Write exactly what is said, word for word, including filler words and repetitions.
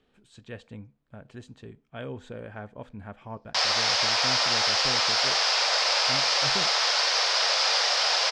suggesting uh, to listen to. I also have often have hardbacks as well, so it's nice to go to a theatre, but um, I think